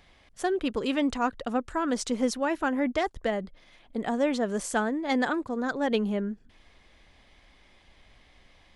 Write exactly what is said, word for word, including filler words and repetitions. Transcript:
Some people even talked of a promise to his wife on her deathbed, and others of the son and the uncle not letting him.